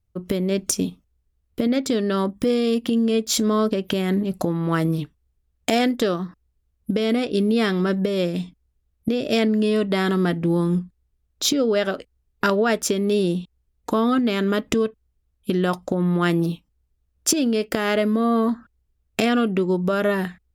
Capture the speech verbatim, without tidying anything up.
Peneti. Peneti onongo pe ki ngec mo keken i kom mwanyi. Ento bene iniang maber ni en ngeo dano madwong. Ci oweko awace ni kongo nen matut i lok kom mwanyi. Ci inge kare mo en odugo bota